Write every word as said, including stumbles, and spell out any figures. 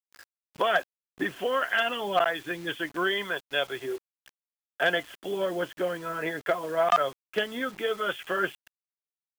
But before analyzing this agreement, Nebahu, and explore what's going on here in Colorado, can you give us first